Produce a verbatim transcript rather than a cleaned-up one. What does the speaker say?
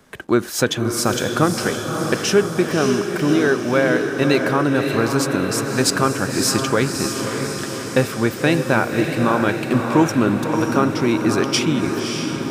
with such and such a country, it should become clear where in the economy of resistance this contract is situated. If we think that the economic improvement of the country is achieved